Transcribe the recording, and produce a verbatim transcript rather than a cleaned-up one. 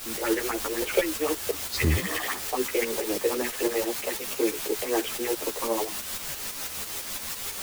igual de mal para el sueño, sí. Aunque bueno, tengo una enfermedad que hace que tenga el sueño un poco